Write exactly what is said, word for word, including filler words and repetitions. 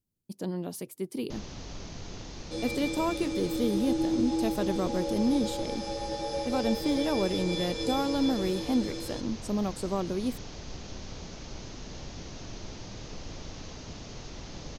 nittonhundrasextiotre. Efter ett tag ute i friheten träffade Robert en ny tjej. Det var den fyra år yngre Darla Marie Hendrickson som han också valde att gifta.